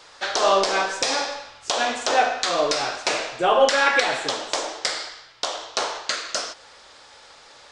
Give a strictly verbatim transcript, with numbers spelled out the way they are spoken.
overlap step, side step, overlap step. Double back S's.